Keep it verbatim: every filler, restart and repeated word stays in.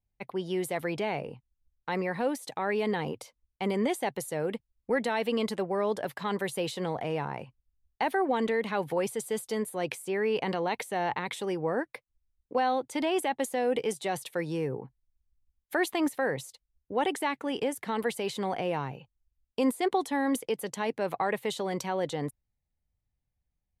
we use every day. I'm your host, Aria Knight, and in this episode, we're diving into the world of conversational A I. Ever wondered how voice assistants like Siri and Alexa actually work? Well, today's episode is just for you. First things first, what exactly is conversational A I? In simple terms, it's a type of artificial intelligence